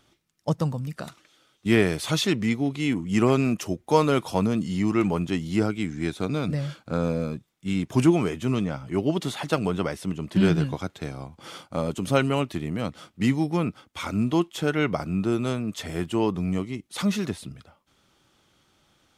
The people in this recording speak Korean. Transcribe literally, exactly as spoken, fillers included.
어떤 겁니까? 예, 사실 미국이 이런 조건을 거는 이유를 먼저 이해하기 위해서는 네. 어, 이 보조금 왜 주느냐, 요거부터 살짝 먼저 말씀을 좀 드려야 될 것 같아요. 어, 좀 설명을 드리면 미국은 반도체를 만드는 제조 능력이 상실됐습니다.